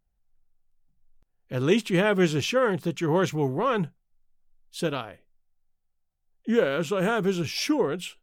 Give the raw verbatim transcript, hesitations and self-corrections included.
"At least you have his assurance that your horse will run," said I. "Yes, I have his assurance,"